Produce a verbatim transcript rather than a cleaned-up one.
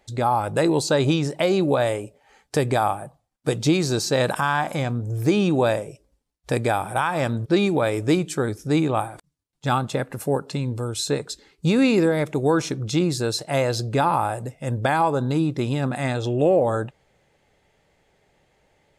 God. They will say He's a way to God. But Jesus said, I am the way to God. I am the way, the truth, the life. John chapter fourteen, verse six. You either have to worship Jesus as God and bow the knee to Him as Lord,